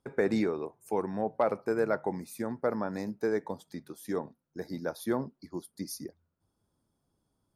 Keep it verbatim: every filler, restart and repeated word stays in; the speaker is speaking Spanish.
En este período formó parte de la Comisión Permanente de Constitución, Legislación y Justicia.